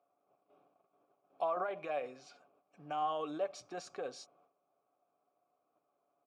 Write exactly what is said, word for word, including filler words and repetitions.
Alright, guys, now let's discuss